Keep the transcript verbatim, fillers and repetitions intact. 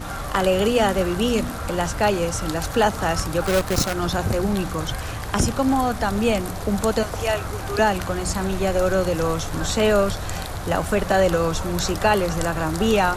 alegría de vivir en las calles, en las plazas, y yo creo que eso nos hace únicos, así como también un potencial cultural con esa milla de oro de los museos, la oferta de los musicales de la Gran Vía,